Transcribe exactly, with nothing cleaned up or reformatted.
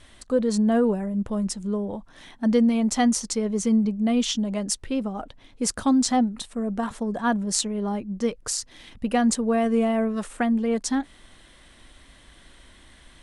good as nowhere in point of law, and in the intensity of his indignation against Pivart, his contempt for a baffled adversary like Dix began to wear the air of a friendly attack.